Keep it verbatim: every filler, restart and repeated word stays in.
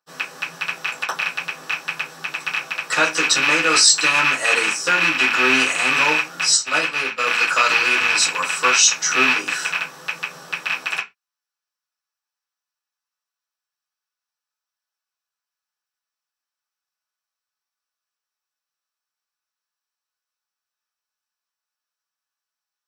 Cut the tomato stem at a thirty degree angle, slightly above the cotyledons or first true leaf.